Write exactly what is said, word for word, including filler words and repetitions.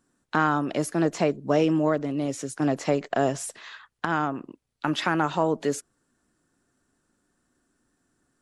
Um, it's going to take way more than this. It's going to take us. Um, I'm trying to hold this